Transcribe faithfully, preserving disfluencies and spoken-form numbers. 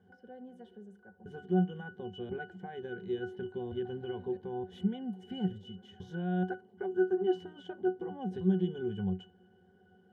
które nie zeszły ze sklepu. Ze względu na to, że Black Friday jest tylko jeden roku, to śmiem twierdzić, że tak naprawdę to nie są żadne promocje. Mylimy ludziom oczy.